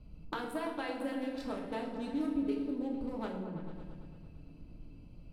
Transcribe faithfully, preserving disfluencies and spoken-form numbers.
আজারবাইজানের সরকার ভিডিওটি দেখে মুগ্ধ হন।